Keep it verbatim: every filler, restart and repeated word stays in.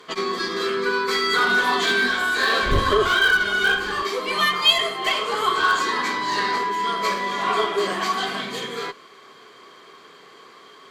Mówiłam, nie rób tego!